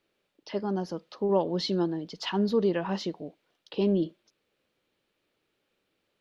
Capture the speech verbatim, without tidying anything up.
퇴근해서 돌아오시면은 이제 잔소리를 하시고 괜히